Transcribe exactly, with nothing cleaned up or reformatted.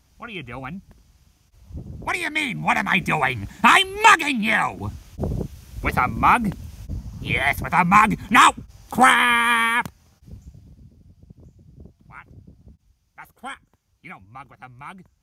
What are you doing? What do you mean, what am I doing? I'm mugging you! With a mug? Yes, with a mug. No! Crap! What? That's crap. You don't mug with a mug.